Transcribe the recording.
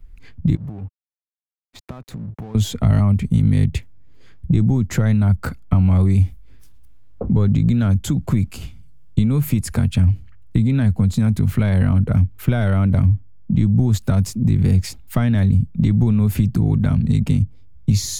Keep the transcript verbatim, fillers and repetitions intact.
The bull start to buzz around him head. The bull try knock am away, but the guinea too quick. E no fit catch am. The guinea continue to fly around am, fly around am. The bull start dey vex. Finally, the bull no fit hold am again. E